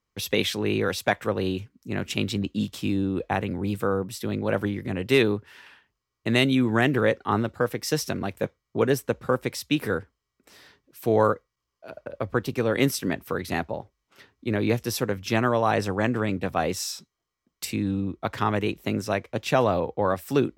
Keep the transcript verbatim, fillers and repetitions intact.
spatially or spectrally, you know, changing the E Q, adding reverbs, doing whatever you're going to do. And then you render it on the perfect system. Like the what is the perfect speaker for a, a particular instrument, for example? You know, you have to sort of generalize a rendering device to accommodate things like a cello or a flute